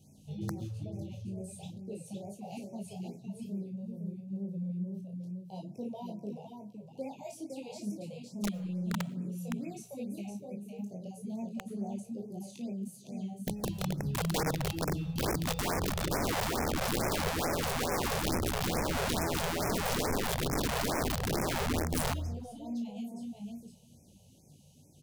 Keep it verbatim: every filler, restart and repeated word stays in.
Um, put them on, put them on. There are situations where they come in. So here's, for example, example does not utilize the strings as